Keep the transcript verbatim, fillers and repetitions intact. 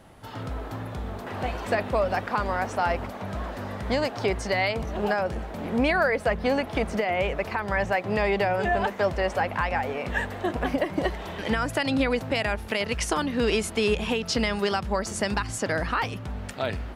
Thanks. So I quote that camera's like, you look cute today. No, the mirror is like, you look cute today. The camera is like, no you don't. Yeah. And the filter is like, I got you. Now I'm standing here with Peder Fredriksson, who is the H and M We Love Horses ambassador. Hi. Hi.